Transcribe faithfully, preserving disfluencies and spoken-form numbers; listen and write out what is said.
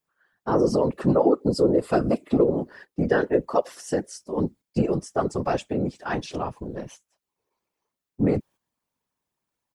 Also so ein Knoten, so eine Verwicklung, die dann im Kopf sitzt und die uns dann zum Beispiel nicht einschlafen lässt. Mit